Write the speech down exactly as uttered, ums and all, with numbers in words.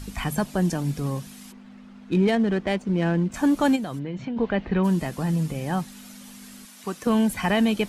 다섯 번 정도, 일 년으로 따지면 천 건이 넘는 신고가 들어온다고 하는데요. 보통 사람에게